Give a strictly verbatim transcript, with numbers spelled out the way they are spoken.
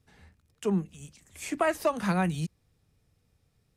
좀 휘발성 강한 이